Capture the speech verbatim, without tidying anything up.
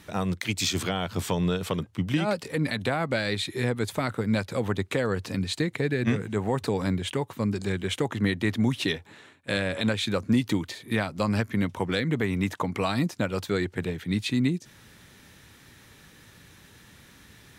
aan kritische vragen van, uh, van het publiek. Ja, en, en daarbij hebben we het vaak net over de carrot en de stick. Hè, de, hm. de, de wortel en de stok. Want de, de, de stok is meer dit moet je. Uh, en als je dat niet doet, ja, dan heb je een probleem. Dan ben je niet compliant. Nou, dat wil je per definitie niet.